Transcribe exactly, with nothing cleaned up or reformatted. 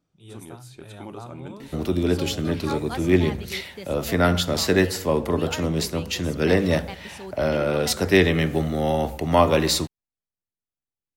Bomo tudi v letošnjem letu zagotovili finančna sredstva v proračunu Mestne občine Velenje, s katerimi bomo pomagali